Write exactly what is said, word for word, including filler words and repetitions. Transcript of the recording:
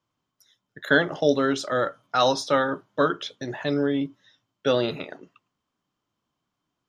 The current holders are Alistair Burt and Henry Billingham.